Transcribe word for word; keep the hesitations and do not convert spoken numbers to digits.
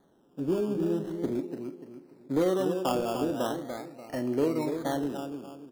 Lorong Al-Alba and Lorong Salih.